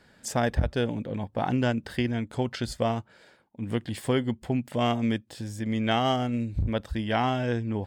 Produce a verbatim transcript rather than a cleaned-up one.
Zeit hatte und auch noch bei anderen Trainern, Coaches war und wirklich vollgepumpt war mit Seminaren, Material,